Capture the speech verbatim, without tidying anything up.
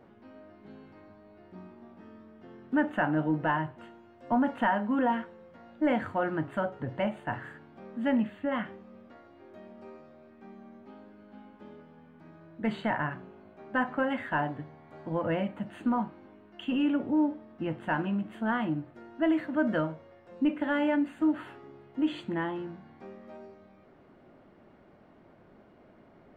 מצה מרובעת או מצה עגולה. לאכול מצות בפסח זה נפלא. בשעה בה כל אחד רואה את עצמו כאילו הוא יצא ממצרים, ולכבודו נקרא ים סוף לשניים.